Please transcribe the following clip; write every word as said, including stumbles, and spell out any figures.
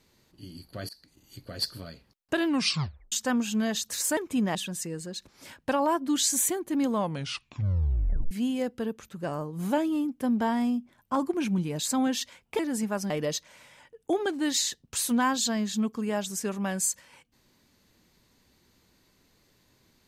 E, e, quase, e quase que vai. Para nos... Estamos nas terceiras francesas. Para lá dos sessenta mil homens que via para Portugal, vêm também algumas mulheres. São as queiras invasões. Uma das personagens nucleares do seu romance